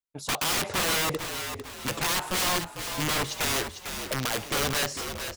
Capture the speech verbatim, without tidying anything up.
So I played McCaffrey, Mostert, and Mike Davis.